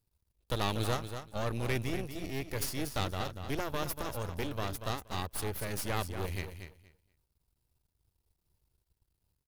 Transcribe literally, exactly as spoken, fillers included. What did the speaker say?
تلامذہ اور مریدین کی ایک کثیر تعداد بلا واسطہ اور بالواسطہ آپ سے فیض یاب ہوئے ہیں۔